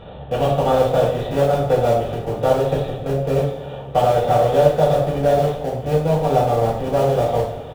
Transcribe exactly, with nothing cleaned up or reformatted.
Hemos tomado esta decisión ante las dificultades existentes para desarrollar estas actividades cumpliendo con la normativa de las autoridades.